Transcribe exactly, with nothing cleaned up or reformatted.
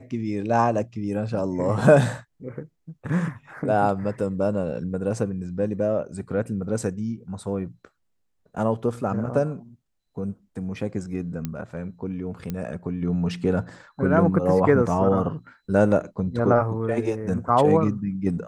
كبير، لا عقلك كبير ما شاء الله. لا عامة بقى، أنا المدرسة بالنسبة لي بقى، ذكريات المدرسة دي مصايب. أنا وطفل عامة اه. كنت مشاكس جدا بقى، فاهم؟ كل يوم خناقة، كل يوم مشكلة، كل لا ما يوم كنتش مروح كده متعور. الصراحة. لا لا، كنت يا كنت كنت شقي لهوي، جدا، كنت شقي متعور. جدا جدا.